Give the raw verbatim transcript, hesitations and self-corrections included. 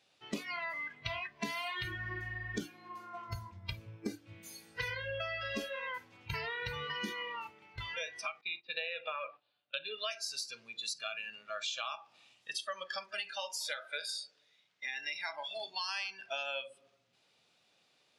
Talk to you today about a new light system we just got in at our shop. It's from a company called Surface, and they have a whole line of